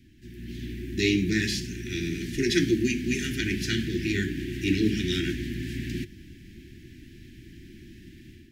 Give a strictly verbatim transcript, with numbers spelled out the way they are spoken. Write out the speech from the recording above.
they invest. Uh, for example, we, we have an example here in Old Havana.